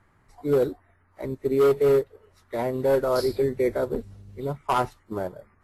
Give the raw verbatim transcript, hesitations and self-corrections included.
S Q L and create a standard Oracle database in a fast manner.